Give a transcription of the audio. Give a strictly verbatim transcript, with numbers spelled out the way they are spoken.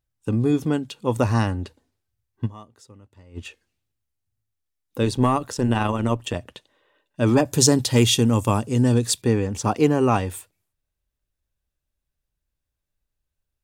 The movement of the hand, marks on a page. Those marks are now an object, a representation of our inner experience, our inner life.